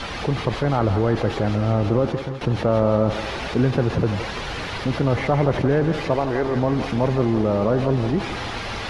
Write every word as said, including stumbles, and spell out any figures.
كنت حرفيا على هوايتك. يعني انا دلوقتي فهمت انت اللي انت بتحبه. ممكن اشرح لك لعبه طبعا غير مارفل رايفلز دي.